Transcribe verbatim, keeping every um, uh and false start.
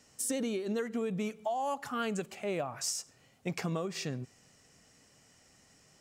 city, and there would be all kinds of chaos and commotion.